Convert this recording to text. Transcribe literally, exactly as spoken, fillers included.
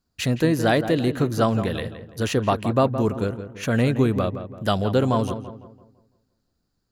अशे थंय जायते लेखक जावन गेले, जशे बाकीबाब बोरकर, शणै गोंयबाब, दामोदर मावजो.